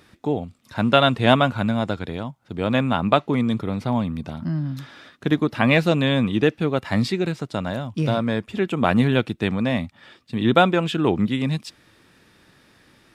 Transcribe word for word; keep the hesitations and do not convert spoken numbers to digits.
있고 간단한 대화만 가능하다 그래요. 그래서 면회는 안 받고 있는 그런 상황입니다. 음. 그리고 당에서는 이 대표가 단식을 했었잖아요. 예. 그다음에 피를 좀 많이 흘렸기 때문에 지금 일반 병실로 옮기긴 했지.